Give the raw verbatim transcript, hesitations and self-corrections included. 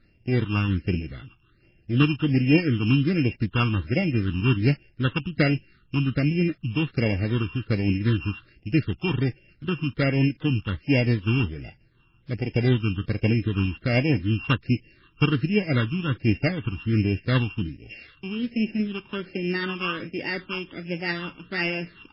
por la enfermedad. En América murió el domingo en el hospital más grande de Liberia, la capital, donde también dos trabajadores estadounidenses de socorro resultaron contagiados de ébola. La portavoz del Departamento de Estado, Jen Psaki, se refirió a la ayuda que está ofreciendo Estados Unidos. We continue to closely monitor the outbreak of the virus